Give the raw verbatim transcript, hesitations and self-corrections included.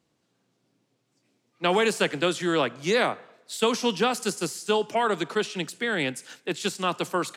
Now, wait a second. Those of you who are like, yeah, social justice is still part of the Christian experience. It's just not the first